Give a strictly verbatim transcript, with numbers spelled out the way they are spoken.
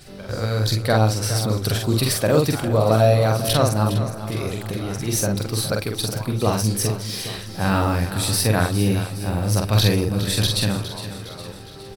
říká, zase jsme trošku těch stereotypů, ale já to třeba znám, ty, který jezdí sem, tak to jsou taky občas takový blázníci, jakože si rádi zapařejí, jednoduše řečeno.